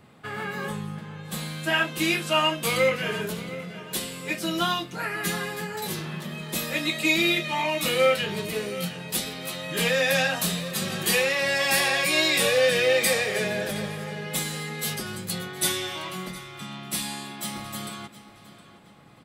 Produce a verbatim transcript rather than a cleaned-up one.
Time keeps on burning. It's a long time, and you keep on learning. Yeah, yeah, yeah, yeah.